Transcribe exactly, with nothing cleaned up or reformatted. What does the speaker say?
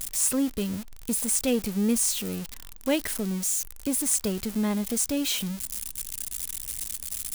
Sleeping is the state of mystery. Wakefulness is the state of manifestation.